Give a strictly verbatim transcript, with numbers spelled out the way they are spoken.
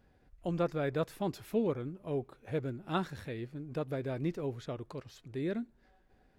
Omdat wij dat van tevoren ook hebben aangegeven dat wij daar niet over zouden corresponderen.